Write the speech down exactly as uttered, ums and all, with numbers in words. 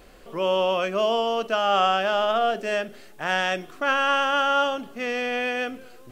royal diadem and crowned him